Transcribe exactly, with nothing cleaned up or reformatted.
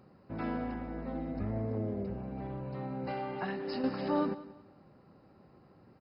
I took for